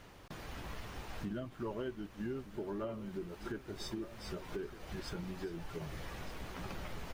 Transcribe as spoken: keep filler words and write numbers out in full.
Il implorait de Dieu pour l'âme de la trépassée sa paix et sa miséricorde.